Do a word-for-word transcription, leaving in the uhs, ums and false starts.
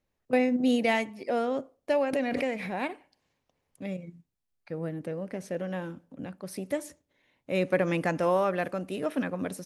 Pues mira, yo te voy a tener que dejar, eh, que bueno, tengo que hacer una- unas cositas, eh, pero me encantó hablar contigo, fue una conversación